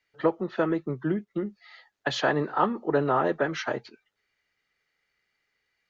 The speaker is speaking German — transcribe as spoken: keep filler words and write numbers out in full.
glockenförmigen Blüten erscheinen am oder nahe beim Scheitel.